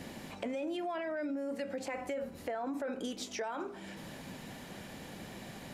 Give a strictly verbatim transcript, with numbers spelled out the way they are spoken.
And then you want to remove the protective film from each drum.